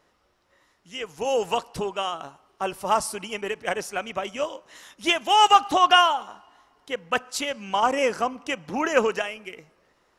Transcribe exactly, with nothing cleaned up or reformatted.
ये वो वक्त होगा, अल्फाज सुनिए मेरे प्यारे इस्लामी भाइयों, ये वो वक्त होगा कि बच्चे मारे गम के बूढ़े हो जाएंगे।